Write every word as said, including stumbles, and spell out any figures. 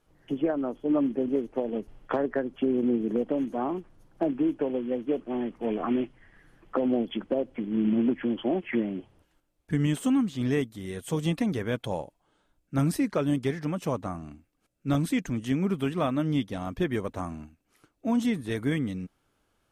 Tiana Sunam Deji Polo, Karikachi, Leton, and do Tolo Yajan Polo, I mean, Como Chipati, Munition Sonchuan. Pumi Sunam Jinlegi, Sojin Tengebeto, Nancy Kalun Gerijuma Chodang, Nancy Tunjingu Dojla Namigan, Pebiotang, Unji Zegunin.